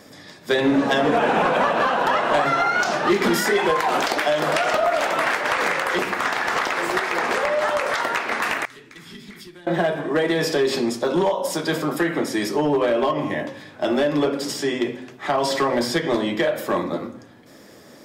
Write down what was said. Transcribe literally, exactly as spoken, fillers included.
then um, uh, you can see that um, if, if you then had radio stations at lots of different frequencies all the way along here, and then look to see how strong a signal you get from them,